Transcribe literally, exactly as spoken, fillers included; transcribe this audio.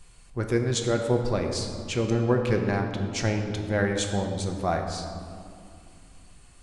Within this dreadful place, children were kidnapped and trained to various forms of vice.